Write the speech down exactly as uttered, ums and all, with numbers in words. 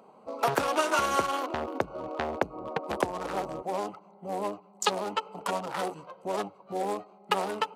I'm coming out. I'm gonna have you one more time. I'm gonna have you one more night.